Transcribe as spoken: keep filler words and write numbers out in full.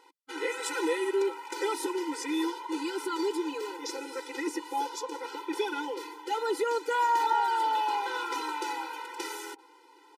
Desde janeiro, eu sou Luluzinho. E eu sou a Ludmilla. Estamos aqui nesse ponto só para Top Verão. Tamo junto!